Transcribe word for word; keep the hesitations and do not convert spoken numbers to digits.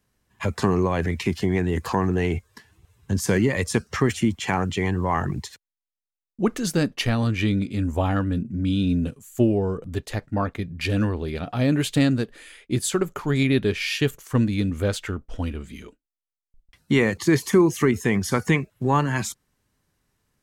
are kind of alive and kicking in the economy. And so, yeah, it's a pretty challenging environment. What does that challenging environment mean for the tech market generally? I understand that it's sort of created a shift from the investor point of view. Yeah, there's two or three things. I think one has